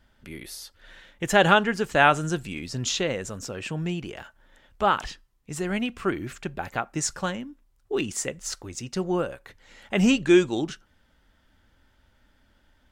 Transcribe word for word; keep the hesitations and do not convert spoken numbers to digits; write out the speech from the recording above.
abuse. It's had hundreds of thousands of views and shares on social media. But is there any proof to back up this claim? We set Squizzy to work, and he Googled